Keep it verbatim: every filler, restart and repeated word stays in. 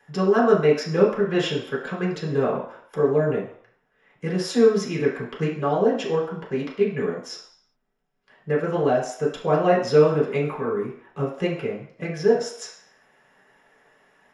Dilemma makes no provision for coming to know, for learning. It assumes either complete knowledge or complete ignorance. Nevertheless, the twilight zone of inquiry, of thinking, exists.